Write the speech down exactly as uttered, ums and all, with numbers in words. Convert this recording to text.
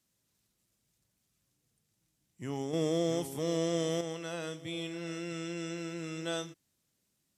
يوفون بالنذر